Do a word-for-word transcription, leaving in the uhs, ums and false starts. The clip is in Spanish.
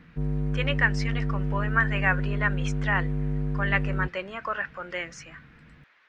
Tiene canciones con poemas de Gabriela Mistral, con la que mantenía correspondencia.